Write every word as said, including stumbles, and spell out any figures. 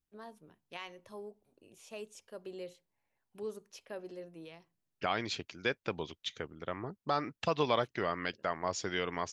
Bilmez mi? Yani tavuk şey çıkabilir. Bozuk çıkabilir diye. Ya aynı şekilde et de bozuk çıkabilir ama ben tad olarak güvenmekten bahsediyorum